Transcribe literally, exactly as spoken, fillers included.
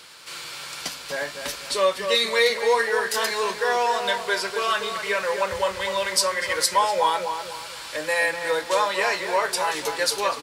Okay? So if you're gaining weight or you're a tiny little girl and everybody's like, well, I need to be under a one to one wing loading, so I'm going to get a small one. And then you're like, well, yeah, you are tiny, but guess what?